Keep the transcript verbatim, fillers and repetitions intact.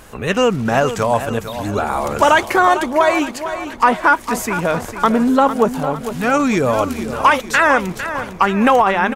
It'll melt It'll off melt in a few hours. But I can't, but I can't wait. wait! I have to see her. I'm in love with her. No, you're not. I am! I know I am.